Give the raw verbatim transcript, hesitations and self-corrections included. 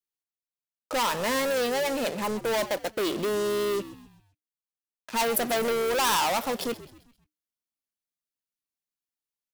ก่อนหน้านี้ก็ยังเห็นทำตัวปกติดีใครจะไปรู้ล่ะว่าเขาคิด